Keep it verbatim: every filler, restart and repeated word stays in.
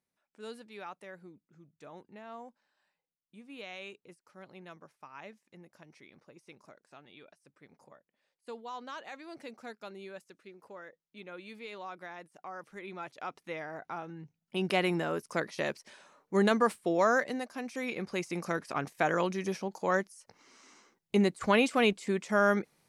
For those of you out there who who don't know, U V A is currently number five in the country in placing clerks on the U S Supreme Court. So while not everyone can clerk on the U S Supreme Court, you know, U V A law grads are pretty much up there um, in getting those clerkships. We're number four in the country in placing clerks on federal judicial courts. In the twenty twenty-two term,